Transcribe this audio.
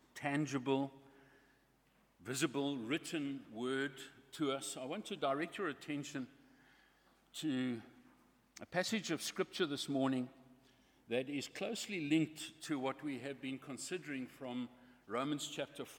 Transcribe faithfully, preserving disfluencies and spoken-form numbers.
tangible, visible, written word to us, I want to direct your attention to a passage of Scripture this morning that is closely linked to what we have been considering from Romans chapter